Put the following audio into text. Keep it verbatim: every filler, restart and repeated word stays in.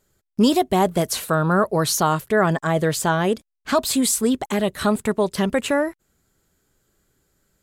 Need a bed that's firmer or softer on either side? Helps you sleep at a comfortable temperature?